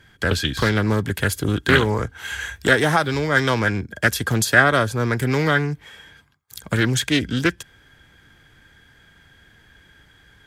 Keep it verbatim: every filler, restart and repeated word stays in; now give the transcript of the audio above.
der Præcis. på en eller anden måde bliver kastet ud. Det er ja. jo, jeg, jeg har det nogle gange, når man er til koncerter og sådan noget. Man kan nogle gange, og det er måske lidt